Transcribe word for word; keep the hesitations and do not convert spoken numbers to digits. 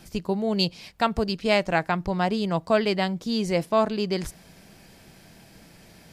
questi comuni: Campo di Pietra, Campomarino, Colle d'Anchise, Forli del